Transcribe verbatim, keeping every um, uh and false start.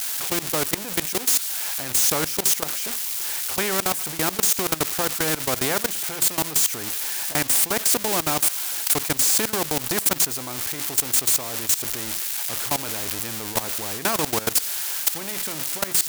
include both individuals and social structure, clear enough to be understood and appropriated by the average person on the street, and flexible enough for considerable differences among peoples and societies to be accommodated in the right way. In other words, we need to embrace